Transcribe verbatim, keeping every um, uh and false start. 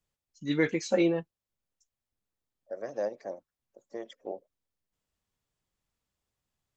se divertir com isso aí, né? É verdade, cara. Porque, tipo,